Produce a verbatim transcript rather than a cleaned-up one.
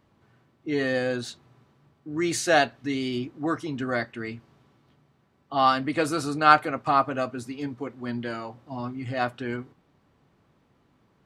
is reset the working directory. Uh, and because this is not going to pop it up as the input window, um, you have to